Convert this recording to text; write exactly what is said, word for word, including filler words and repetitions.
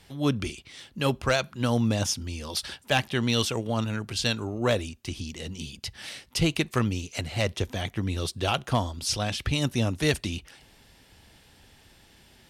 Would be. No prep, no mess meals. Factor meals are one hundred percent ready to heat and eat. Take it from me and head to factor meals dot com slash pantheon fifty